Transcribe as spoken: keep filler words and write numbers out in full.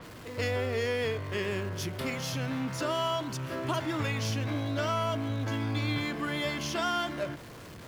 Education dumped, population numbed, inebriation.